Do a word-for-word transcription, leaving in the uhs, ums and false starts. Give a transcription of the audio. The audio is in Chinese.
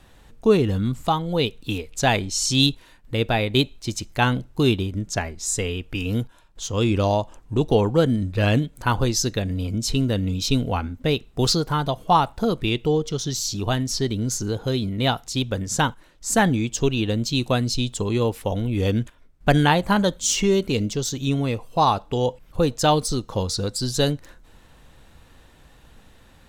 贵人方位也在西，礼拜日这一天贵人在西边，所以咯，如果论人，她会是个年轻的女性晚辈，不是她的话特别多，就是喜欢吃零食喝饮料，基本上善于处理人际关系，左右逢源。本来她的缺点就是因为话多，会招致口舌之争。